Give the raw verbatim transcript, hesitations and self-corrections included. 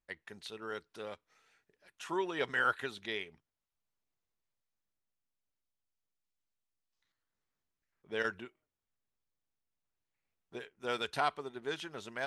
I consider it uh, truly America's game. They're, they're the top of the division. As a matter